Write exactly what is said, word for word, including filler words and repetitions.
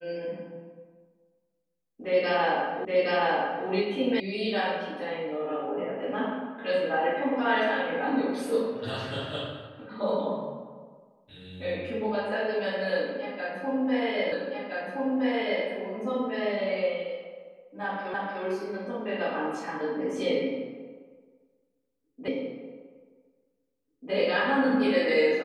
음, 내가, 내가 우리 팀의 유일한 디자이너라고 해야 되나? 그래서 나를 평가할 사람이 많이 없어. 예, 음, 규모가 작으면은 약간 선배, 약간 선배, 좋은 선배나 배울, 배울 수 있는 선배가 많지 않은 대신 내, 내가 하는 일에 대해서